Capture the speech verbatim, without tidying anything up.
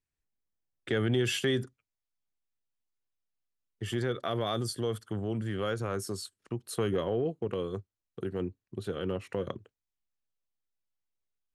Ja, wenn hier steht, hier steht halt, aber alles läuft gewohnt wie weiter, heißt das Flugzeuge auch? Oder, also ich meine, muss ja einer steuern.